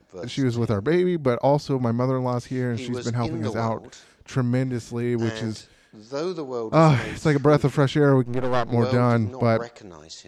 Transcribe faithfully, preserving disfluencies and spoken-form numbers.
she was with our baby, but also my mother-in-law's here, and she's been helping us out tremendously, which is, though the world uh, it's like a breath of fresh air. We can get a lot more done, but